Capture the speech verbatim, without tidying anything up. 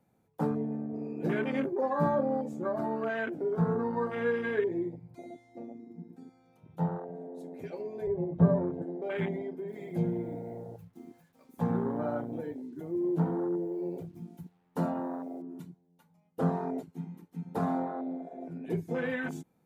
and it won't throw and hurt away. So come little broken baby, I feel like letting go. And if there's